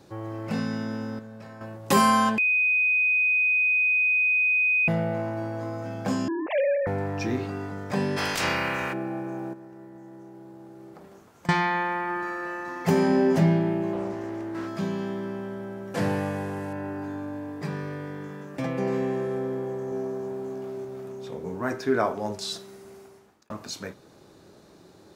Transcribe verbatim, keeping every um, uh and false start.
G. So we'll go right through that once. Hope it's me.